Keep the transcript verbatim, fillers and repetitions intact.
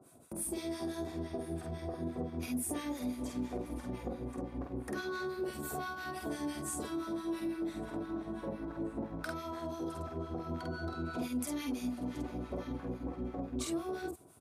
Stand alone and silent. Come before the storm. Gold and diamond, jewels.